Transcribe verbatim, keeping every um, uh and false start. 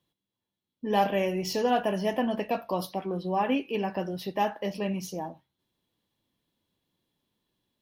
La reedició de la targeta no té cap cost per l'usuari i la caducitat és la inicial.